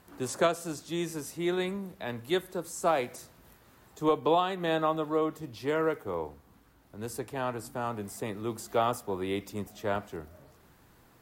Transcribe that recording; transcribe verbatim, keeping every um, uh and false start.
discusses Jesus' healing and gift of sight to a blind man on the road to Jericho. And this account is found in Saint Luke's Gospel, the eighteenth chapter.